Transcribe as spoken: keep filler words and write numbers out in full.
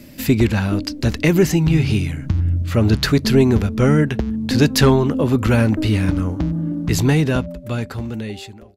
figured out that everything you hear, from the twittering of a bird to the tone of a grand piano, is made up by a combination of